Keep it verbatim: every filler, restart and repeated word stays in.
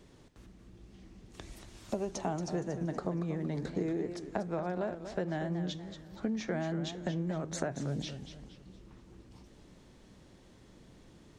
Other towns within the commune include Avila, Fenange, Huncherange and Noordsange.